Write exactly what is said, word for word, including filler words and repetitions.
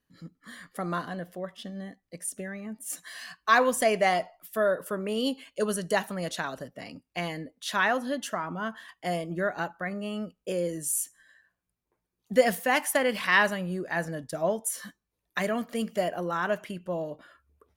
from my unfortunate experience, I will say that for, for me, it was a, definitely a childhood thing, and childhood trauma and your upbringing is the effects that it has on you as an adult. I don't think that a lot of people